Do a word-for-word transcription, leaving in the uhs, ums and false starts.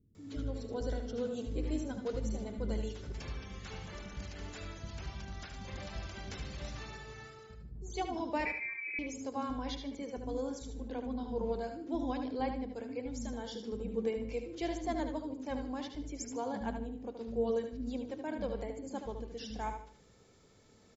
Кинув з озера чоловік, який знаходився неподалік. З сьомого берега містова мешканці запалили суху траву на городах. Вогонь ледь не перекинувся на житлові будинки. Через це на двох місцевих мешканців склали адмінпротоколи. Їм тепер доведеться заплатити штраф.